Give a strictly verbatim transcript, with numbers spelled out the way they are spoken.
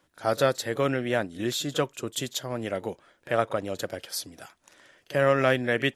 가자 재건을 위한 일시적 조치 차원이라고 백악관이 어제 밝혔습니다. 캐롤라인 레빗